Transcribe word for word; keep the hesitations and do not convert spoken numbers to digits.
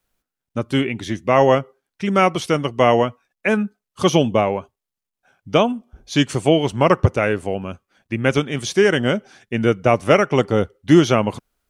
Natuurinclusief bouwen, klimaatbestendig bouwen en gezond bouwen. Dan zie ik vervolgens marktpartijen voor me, die met hun investeringen in de daadwerkelijke duurzame